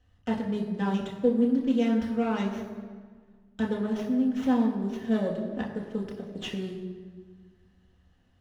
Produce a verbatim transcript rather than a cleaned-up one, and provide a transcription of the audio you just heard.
At midnight the wind began to rise, and a rustling sound was heard at the foot of the tree.